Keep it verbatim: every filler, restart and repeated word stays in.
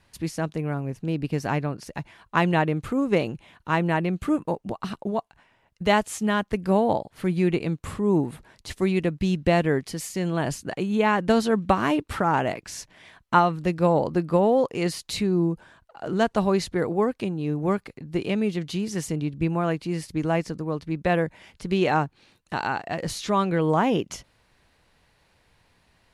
must be something wrong with me because I don't, I'm not improving. I'm not improving. That's not the goal, for you to improve, for you to be better, to sin less. Yeah, those are byproducts of the goal. The goal is to let the Holy Spirit work in you, work the image of Jesus in you, to be more like Jesus, to be lights of the world, to be better, to be a, a, a stronger light.